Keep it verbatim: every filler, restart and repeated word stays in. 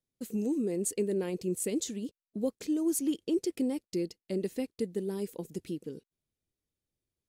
of movements in the nineteenth century were closely interconnected and affected the life of the people.